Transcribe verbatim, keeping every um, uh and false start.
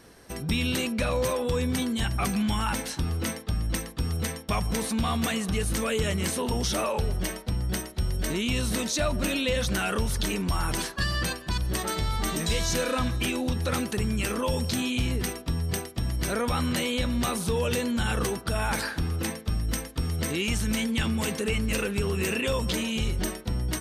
Били головой меня об мат. Папу с мамой с детства я не слушал, изучал прилежно русский мат. Вечером и утром тренировки, рваные мозоли на руках. Из меня мой тренер вил веревки.